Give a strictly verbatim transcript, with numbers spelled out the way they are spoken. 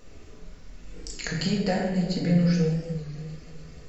какие данные тебе нужны